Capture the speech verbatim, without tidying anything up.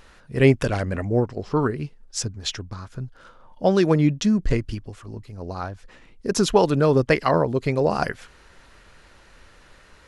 "It ain't that I'm in a mortal hurry," said Mister Boffin. "Only when you do pay people for looking alive, it's as well to know that they are looking alive."